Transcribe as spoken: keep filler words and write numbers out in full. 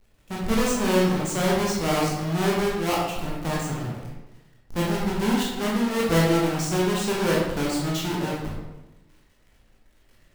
Campus name and service was Northern Watch Fantastic. They were produced, running your belly, and silver cigarette case when she opened.